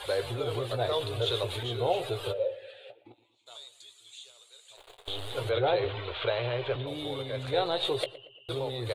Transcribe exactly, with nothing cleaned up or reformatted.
Bij Bloemen account gezet adviseur. Een werkgever die met vrijheid en verantwoordelijkheid geeft. Ja, net zoals